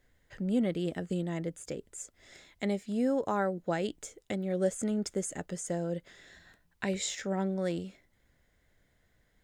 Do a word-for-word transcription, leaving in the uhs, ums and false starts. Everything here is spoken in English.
community of the United States. And if you are white and you're listening to this episode, I strongly